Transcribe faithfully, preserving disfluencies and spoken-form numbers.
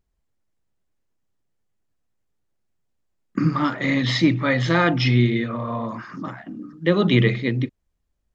Ma eh, sì, paesaggi, ho- ma devo dire che